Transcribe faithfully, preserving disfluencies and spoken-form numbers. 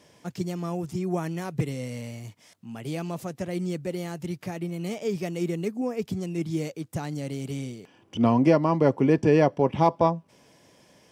Akenya mauthi wa nambere maria mafatarainie mbere ya thirikari nene eiganeire niguo ikinyanirie itanya riri. Tunaongea mambo ya kuleta airport hapa.